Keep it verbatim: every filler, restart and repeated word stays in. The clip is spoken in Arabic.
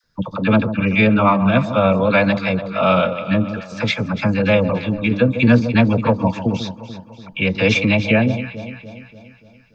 مقدمًا تكنولوجيًا نوعًا ما، فالوضع هناك هيبقى إن أنت تستكشف مكان زي ده هيبقى لطيف جدًا، في ناس هناك بتروح مخصوص ي تعيش هناك يعني.